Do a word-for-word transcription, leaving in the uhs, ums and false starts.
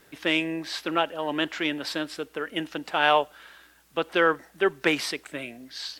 things. They're not elementary in the sense that they're infantile, but they're they're basic things.